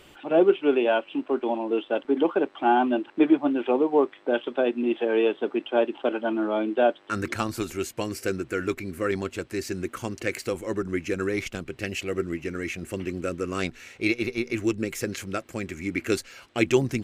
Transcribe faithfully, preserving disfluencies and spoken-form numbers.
What I was really asking for, Donald, is that we look at a plan, and maybe when there's other work specified in these areas, that we try to fit it in around that. And the council's response then, that they're looking very much at this in the context of urban regeneration and potential urban regeneration funding down the line. It, it, it would make sense from that point of view, because I don't think